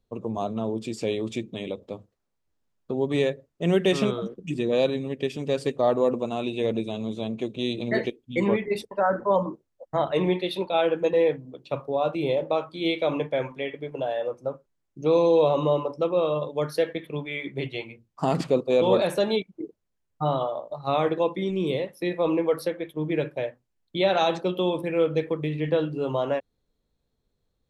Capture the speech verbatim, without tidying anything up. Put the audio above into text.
और को मारना उचित सही उचित नहीं लगता। तो वो भी है। इनविटेशन हम्म। कीजिएगा यार, इनविटेशन कैसे कार्ड वार्ड बना लीजिएगा डिजाइन डिजाइन, क्योंकि इनविटेशन इम्पोर्टेंट। इनविटेशन कार्ड तो हम, हाँ इनविटेशन कार्ड मैंने छपवा दिए हैं, बाकी एक हमने पैम्पलेट भी बनाया है, मतलब जो हम मतलब व्हाट्सएप के थ्रू भी भेजेंगे। आजकल तो यार तो ऐसा नहीं है कि, हाँ हार्ड कॉपी नहीं है, सिर्फ हमने व्हाट्सएप के थ्रू भी रखा है कि यार आजकल तो फिर देखो डिजिटल जमाना है।